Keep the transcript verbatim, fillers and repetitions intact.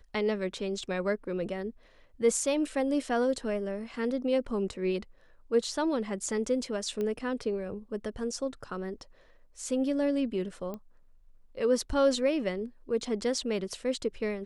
I never changed my workroom again. This same friendly fellow toiler handed me a poem to read, which someone had sent in to us from the counting room with the penciled comment, "Singularly beautiful." It was Poe's Raven, which had just made its first appearance